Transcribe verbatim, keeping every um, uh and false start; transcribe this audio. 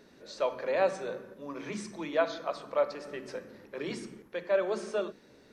sau creează un risc uriaș asupra acestei țări. Risc pe care o să-l